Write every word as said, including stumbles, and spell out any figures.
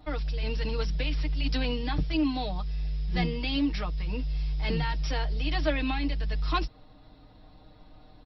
of claims, and he was basically doing nothing more than name dropping, and that uh, leaders are reminded that the Constitution